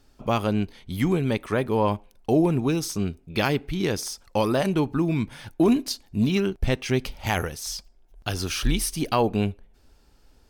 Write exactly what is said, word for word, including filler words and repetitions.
waren Ewan McGregor, Owen Wilson, Guy Pearce, Orlando Bloom und Neil Patrick Harris. Also schließt die Augen